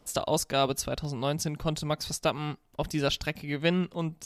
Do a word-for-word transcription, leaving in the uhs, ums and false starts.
Ausgabe zwanzig neunzehn konnte Max Verstappen auf dieser Strecke gewinnen und